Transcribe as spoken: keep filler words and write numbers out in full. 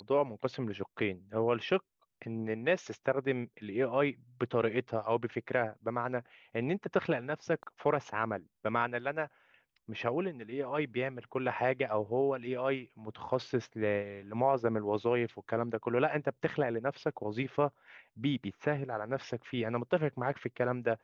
الموضوع منقسم لشقين. هو الشق ان الناس تستخدم الاي اي بطريقتها او بفكرها، بمعنى ان انت تخلق لنفسك فرص عمل. بمعنى ان انا مش هقول ان الاي اي بيعمل كل حاجه او هو الاي اي متخصص ل- لمعظم الوظائف والكلام ده كله. لا، انت بتخلق لنفسك وظيفه بي بتسهل على نفسك فيه. انا متفق معاك في الكلام ده.